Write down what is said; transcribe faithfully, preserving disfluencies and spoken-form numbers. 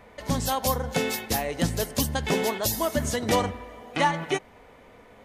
Con sabor, y a ellas les gusta como las mueve el señor. Ya, ya.